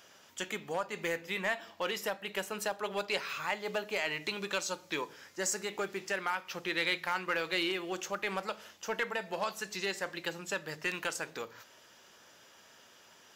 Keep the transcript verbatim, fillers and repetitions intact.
जो कि बहुत ही बेहतरीन है। और इस एप्लीकेशन से आप लोग बहुत ही हाई लेवल की एडिटिंग भी कर सकते हो, जैसे कि कोई पिक्चर में आँख छोटी रह गई, कान बड़े हो गए, ये वो छोटे मतलब छोटे बड़े बहुत से चीज़ें इस एप्लीकेशन से बेहतरीन कर सकते हो।